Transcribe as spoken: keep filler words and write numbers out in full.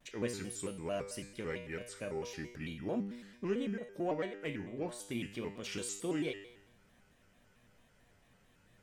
восемьсот двадцать килогерц, хороший прием. Владимир Коваль, Львов, с третьего по шестое.